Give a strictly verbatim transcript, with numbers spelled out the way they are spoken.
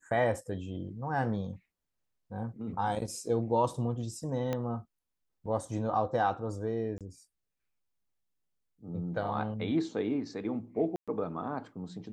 festa, de... não é a minha, né? Hum. Mas eu gosto muito de cinema, gosto de ir ao teatro às vezes. Então, é isso aí seria um pouco problemático no sentido